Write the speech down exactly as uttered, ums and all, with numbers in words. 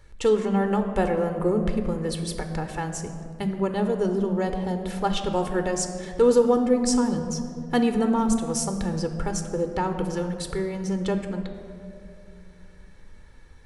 Children are not better than grown people in this respect, I fancy, and whenever the little red hand flashed above her desk, there was a wondering silence, and even the master was sometimes oppressed with a doubt of his own experience and judgment.